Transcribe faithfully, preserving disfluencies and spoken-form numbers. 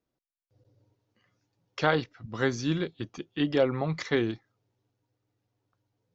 Kaype Brésil est également créé.